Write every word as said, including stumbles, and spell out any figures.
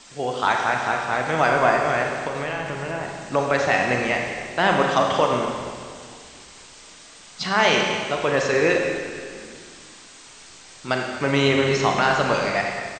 โหขายขายขายขายไม่ไหวไม่ไหวไม่ไหวทนไม่ได้ทนไม่ได้ลงไปแสนหนึ่งเนี้ยถ้าหมดเขาทนใช่เราควรจะซื้อมันมันมีมันมีสองหน้าเสมอไง